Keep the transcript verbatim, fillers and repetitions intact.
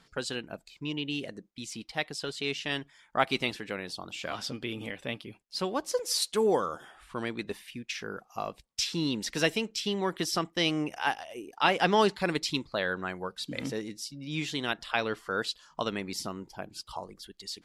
president of community at the B C Tech Association. Rocky, thanks for joining us on the show. Awesome being here. Thank you. So what's in store for maybe the future of teams? Because I think teamwork is something I, I, I'm always kind of a team player in my workspace. Mm-hmm. It's usually not Tyler first, although maybe sometimes colleagues would disagree.